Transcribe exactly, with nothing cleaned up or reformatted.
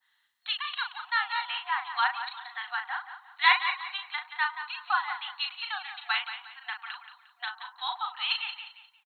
టికెట్లు ఉన్నాయా లేదా అని వాదించుకున్న తర్వాత ర్యాండమ్ సీట్ల స్టాఫ్ కి ఫారాన్ని కిటికీలో నుంచి బయటకు వస్తున్నప్పుడు నాకు కోపం రేగేది.